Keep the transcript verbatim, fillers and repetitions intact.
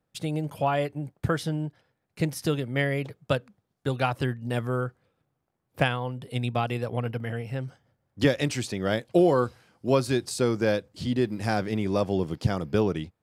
and quiet and person can still get married, but Bill Gothard never found anybody that wanted to marry him. Yeah, interesting, right? Or was it so that he didn't have any level of accountability